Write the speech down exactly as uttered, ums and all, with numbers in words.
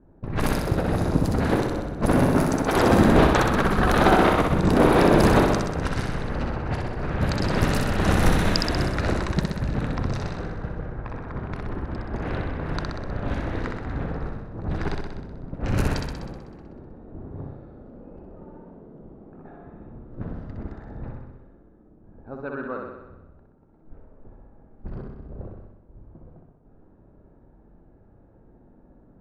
How's everybody?